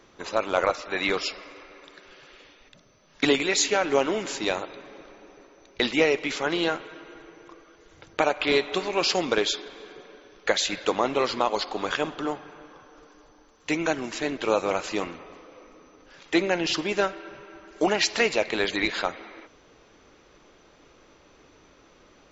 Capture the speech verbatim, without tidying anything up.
Comenzar la gracia de Dios. Y la Iglesia lo anuncia el día de Epifanía para que todos los hombres, casi tomando a los magos como ejemplo, tengan un centro de adoración, tengan en su vida una estrella que les dirija.